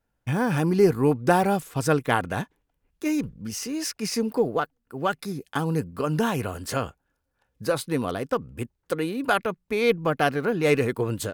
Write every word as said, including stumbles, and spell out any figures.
यहाँ हामीले रोप्दा र फसल काट्दा केही विशेष किसिमको वाकवाकी आउने गन्ध आइरहन्छ जसले मलाई त भित्रैबाट पेट बटारेर ल्याइरहेको हुन्छ।